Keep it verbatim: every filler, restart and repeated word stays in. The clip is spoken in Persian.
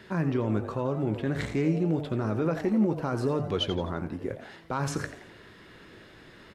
انجام کار ممکنه خیلی متنوع و خیلی متضاد باشه با هم دیگه. بحث